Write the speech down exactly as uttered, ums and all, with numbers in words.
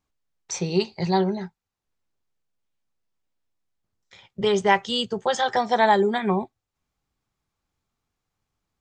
Sí, es la luna. Desde aquí, ¿tú puedes alcanzar a la luna? No.